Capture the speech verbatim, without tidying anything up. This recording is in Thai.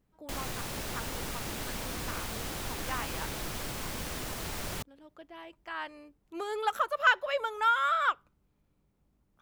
กูรอสามครั้งหนึ่งของมันสามของใหญ่อะแล้วเราก็ได้กันมึงแล้วเขาจะพากูไปเมืองนอก